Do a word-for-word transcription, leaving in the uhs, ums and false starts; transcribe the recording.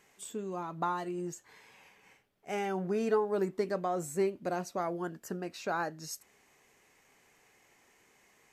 to our bodies. And we don't really think about zinc, but that's why I wanted to make sure I just